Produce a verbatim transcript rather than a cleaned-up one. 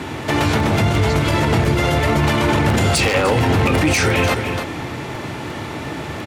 Tale of Betrayal.